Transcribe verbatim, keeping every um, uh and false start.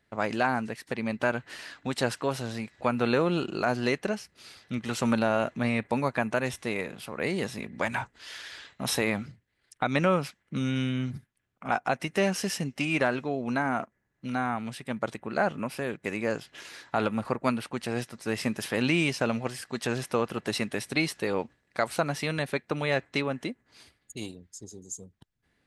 bailando, experimentar muchas cosas y cuando leo l- las letras, incluso me la me pongo a cantar este sobre ellas y bueno, no sé, al menos mm, a, a ti te hace sentir algo, una una música en particular, no sé, que digas, a lo mejor cuando escuchas esto te sientes feliz, a lo mejor si escuchas esto otro te sientes triste o causan así un efecto muy activo en ti. Sí, sí, sí, sí, sí.